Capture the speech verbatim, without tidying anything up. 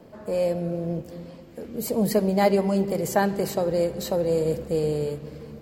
Eh, un seminario muy interesante sobre, sobre este,